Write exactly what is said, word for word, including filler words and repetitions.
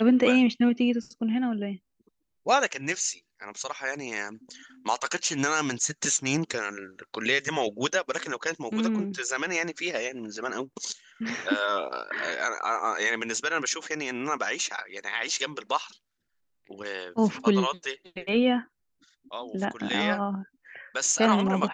طب انت ايه، مش ناوي تيجي تسكن هنا ولا ايه؟ وانا كان نفسي انا بصراحه يعني ما اعتقدش ان انا من ست سنين كان الكليه دي موجوده، ولكن لو كانت موجوده امم. كنت زمان يعني فيها يعني من زمان قوي. آه أنا- يعني بالنسبه لي انا بشوف يعني ان انا بعيش ع- يعني عايش جنب البحر وفي وفي الفترات دي. كلية. اه وفي لا، كليه. اه. بس انا فعلا عمري ما الموضوع